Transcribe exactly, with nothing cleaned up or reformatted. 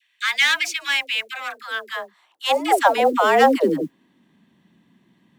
അനാവശ്യമായ പേപ്പർ വർക്കുകൾക്ക് എന്റെ സമയം പാഴാക്കരുത്.